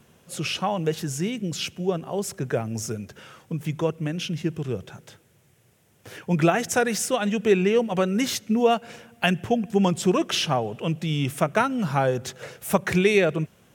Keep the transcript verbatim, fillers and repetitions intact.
zu schauen, welche Segensspuren ausgegangen sind und wie Gott Menschen hier berührt hat. Und gleichzeitig so ein Jubiläum, aber nicht nur ein Punkt, wo man zurückschaut und die Vergangenheit verklärt und